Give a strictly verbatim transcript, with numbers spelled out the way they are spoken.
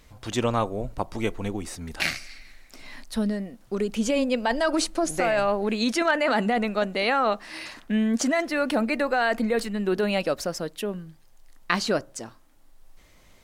부지런하고 바쁘게 보내고 있습니다. 저는 우리 디제이님 만나고 싶었어요. 네. 우리 이 주 만에 만나는 건데요. 음, 지난주 경기도가 들려주는 노동 이야기 없어서 좀 아쉬웠죠.